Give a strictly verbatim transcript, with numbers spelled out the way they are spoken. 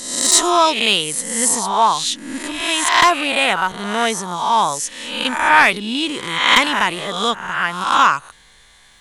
The two old maids, Missus Walsh, complained every day about the noise in the halls, and inquired immediately if anybody had looked behind the clock.